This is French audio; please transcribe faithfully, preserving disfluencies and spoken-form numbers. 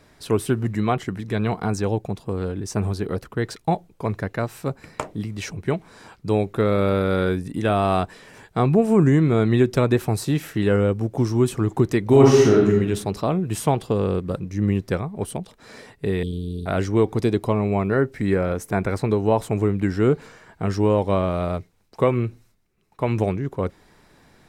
Sur le seul but du match, le but gagnant un zéro contre les San Jose Earthquakes en CONCACAF Ligue des Champions. Donc euh, il a un bon volume, milieu de terrain défensif. Il a beaucoup joué sur le côté gauche du milieu central, du centre bah, du milieu de terrain au centre. Et il a joué aux côtés de Colin Warner. Puis euh, c'était intéressant de voir son volume de jeu. Un joueur euh, comme, comme vendu, quoi.